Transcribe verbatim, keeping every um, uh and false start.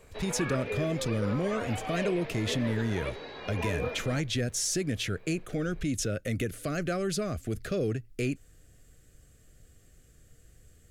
Pizza dot com to learn more and find a location near you. Again, try Jet's signature eight-corner pizza and get five dollars off with code eight.